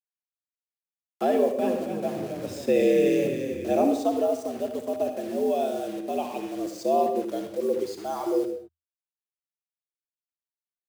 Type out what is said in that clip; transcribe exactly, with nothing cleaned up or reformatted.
ايوه فاهم فاهم بس آه، رامي صبري اصلا جات له فتره كان هو اللي طالع على المنصات وكان كله بيسمع له.